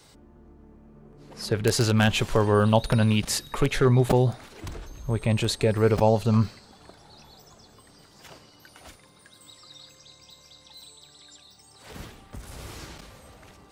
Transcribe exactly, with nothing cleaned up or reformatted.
So if this is a matchup where we're not gonna need creature removal, we can just get rid of all of them.